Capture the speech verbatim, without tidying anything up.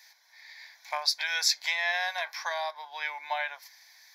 If I was to do this again, I probably might have